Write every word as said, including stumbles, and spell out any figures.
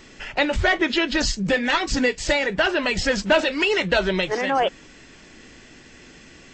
And the fact that you're just denouncing it, saying it doesn't make sense, doesn't mean it doesn't make no, sense. No, no,